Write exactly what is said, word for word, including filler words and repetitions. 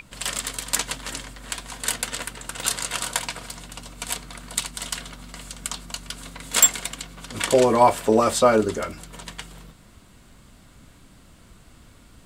And pull it off the left side of the gun.